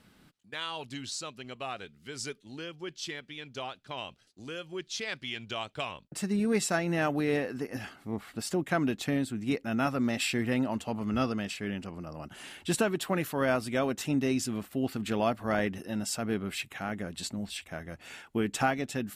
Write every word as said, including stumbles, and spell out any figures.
Now do something about it. Visit live with champion dot com. live with champion dot com. To the U S A now, where they're still coming to terms with yet another mass shooting on top of another mass shooting on top of another one. Just over twenty-four hours ago, attendees of a fourth of July parade in a suburb of Chicago, just north of Chicago, were targeted